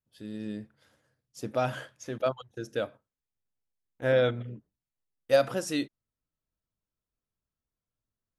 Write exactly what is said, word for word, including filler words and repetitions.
C'est c'est pas, c'est pas Manchester. Euh, et après, c'est